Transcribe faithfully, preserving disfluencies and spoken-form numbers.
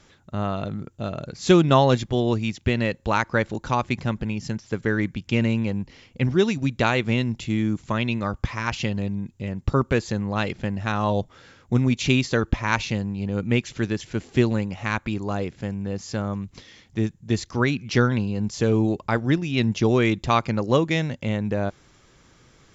uh, uh, so knowledgeable. He's been at Black Rifle Coffee Company since the very beginning, and and really we dive into finding our passion and and purpose in life, and how when we chase our passion, you know, it makes for this fulfilling, happy life and this um, th- this great journey. And so I really enjoyed talking to Logan, and uh,